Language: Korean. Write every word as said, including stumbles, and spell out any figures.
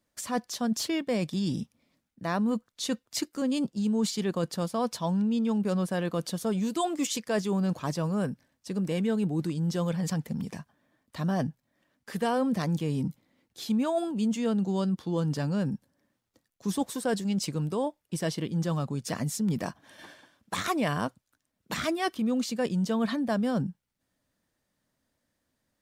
사천칠백이 남욱 측 측근인 이모 씨를 거쳐서 정민용 변호사를 거쳐서 유동규 씨까지 오는 과정은 지금 네 명이 모두 인정을 한 상태입니다. 다만 그 다음 단계인 김용 민주연구원 부원장은 구속수사 중인 지금도 이 사실을 인정하고 있지 않습니다. 만약, 만약 김용 씨가 인정을 한다면